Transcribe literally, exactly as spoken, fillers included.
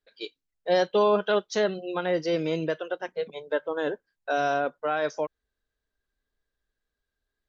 আর কি। আহ, তো এটা হচ্ছে উম, মানে যে মেইন বেতনটা থাকে, মেইন বেতনের আহ প্রায়